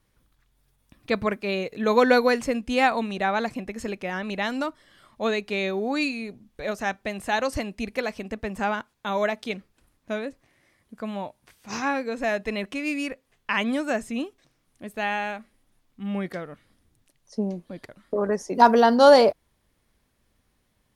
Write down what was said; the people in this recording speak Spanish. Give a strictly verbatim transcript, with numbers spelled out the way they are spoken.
Que porque luego, luego él sentía o miraba a la gente que se le quedaba mirando, o de que, uy, o sea, pensar o sentir que la gente pensaba, ¿ahora quién? ¿Sabes? Como, fuck, o sea, tener que vivir años así está muy cabrón. Sí, muy cabrón. Pobrecito. Hablando de